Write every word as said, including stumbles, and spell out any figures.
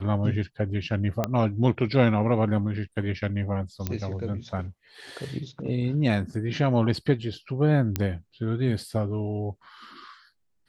parliamo di circa dieci anni fa, no, molto giovane no, però parliamo di circa dieci anni fa, insomma, sì, sì, capisco, anni. Capisco. E niente, diciamo, le spiagge stupende, se devo dire è stato